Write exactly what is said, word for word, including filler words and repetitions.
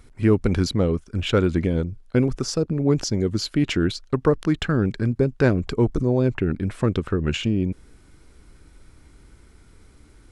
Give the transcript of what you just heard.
He opened his mouth and shut it again, and with a sudden wincing of his features, abruptly turned and bent down to open the lantern in front of her machine.